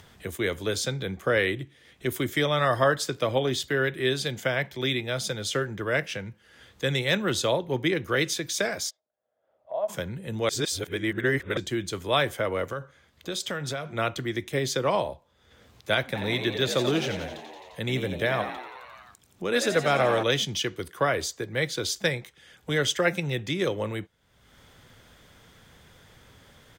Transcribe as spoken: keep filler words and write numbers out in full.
If we have listened and prayed, if we feel in our hearts that the Holy Spirit is, in fact, leading us in a certain direction, then the end result will be a great success. Often, in what is the vicissitudes of life, however, this turns out not to be the case at all. That can lead to disillusionment and even doubt. What is it about our relationship with Christ that makes us think we are striking a deal when we